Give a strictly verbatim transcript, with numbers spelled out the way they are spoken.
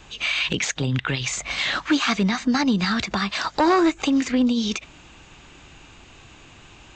exclaimed Grace. "We have enough money now to buy all the things we need."